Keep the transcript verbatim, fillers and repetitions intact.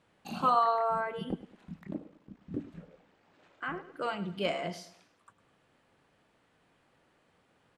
party. I'm going to guess